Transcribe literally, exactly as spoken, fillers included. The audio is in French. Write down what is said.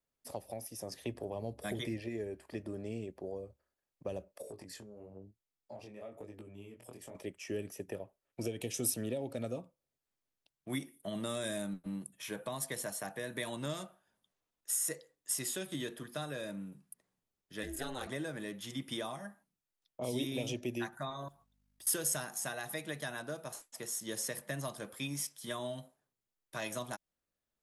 en France, il s'inscrit pour vraiment Ok. protéger euh, toutes les données et pour euh, bah, la protection en général quoi, des données, protection intellectuelle, et cetera. Vous avez quelque chose de similaire au Canada? Oui, on a, euh, je pense que ça s'appelle, ben on a, c'est c'est sûr qu'il y a tout le temps le, je le dis en anglais là, mais le G D P R, Ah oui, qui est l'R G P D. l'accord. Puis ça, ça, ça l'affecte le Canada parce que s'il y a certaines entreprises qui ont, par exemple,